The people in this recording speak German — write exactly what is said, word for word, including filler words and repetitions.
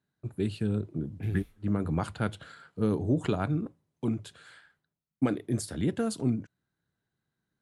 irgendwelche Bilder, die man gemacht hat, äh, hochladen und man installiert das und